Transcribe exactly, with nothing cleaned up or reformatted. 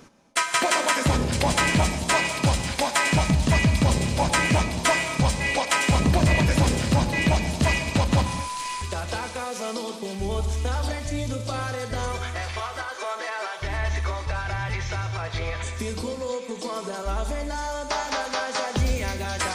Já tá causando tumulto na frente do paredão. É foda quando ela desce com cara de safadinha. Fico louco quando ela vem na